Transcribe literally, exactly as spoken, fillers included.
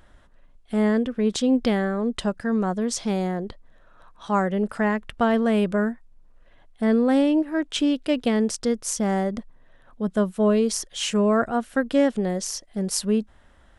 and reaching down took her mother's hand, hard and cracked by labor, and laying her cheek against it said, with a voice sure of forgiveness and sweet,